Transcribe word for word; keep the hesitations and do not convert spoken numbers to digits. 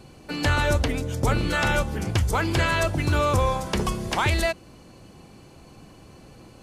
One eye open, one eye open, one eye open, no. Why let